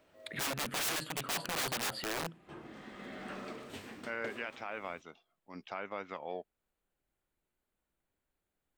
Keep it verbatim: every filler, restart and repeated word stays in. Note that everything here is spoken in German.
Verwendest du die kostenlose Version? Äh, ja, teilweise. Und teilweise auch